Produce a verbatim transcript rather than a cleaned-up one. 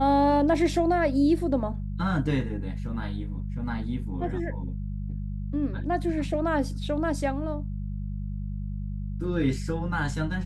呃，那是收纳衣服的吗？嗯，对对对，收纳衣服，收纳衣服，那就是，然后嗯，那就是收纳收纳箱喽。对，收纳箱，但是。